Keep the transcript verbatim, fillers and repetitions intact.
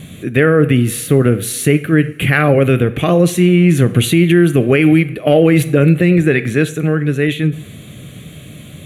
there are these sort of sacred cow, whether they're policies or procedures, the way we've always done things that exist in organizations.